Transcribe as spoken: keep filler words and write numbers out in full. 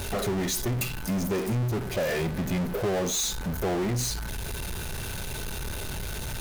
characteristic is the interplay between quartz bodies